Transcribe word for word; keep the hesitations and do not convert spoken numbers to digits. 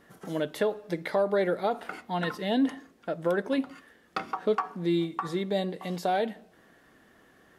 I'm going to tilt the carburetor up on its end, up vertically, hook the Z-bend inside,